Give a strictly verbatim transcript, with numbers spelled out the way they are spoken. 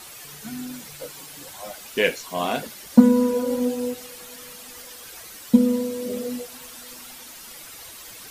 Yes, higher.